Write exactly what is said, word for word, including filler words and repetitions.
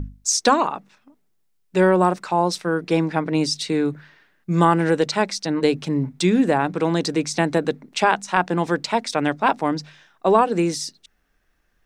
stop. There are a lot of calls for game companies to monitor the text, and they can do that, but only to the extent that the chats happen over text on their platforms. A lot of these